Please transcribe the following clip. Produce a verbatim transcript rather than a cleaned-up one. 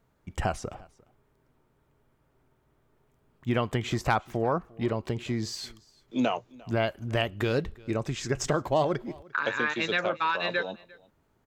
Tessa. You don't think she's top four? You don't think she's no that that good? You don't think she's got star quality? I, I think she's I, I never bought into.